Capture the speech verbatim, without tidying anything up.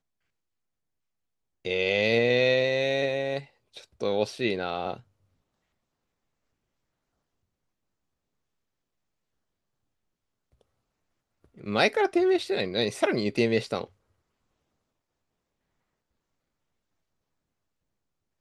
えー、ちょっと惜しいな。前から低迷してないの？何さらに低迷したの？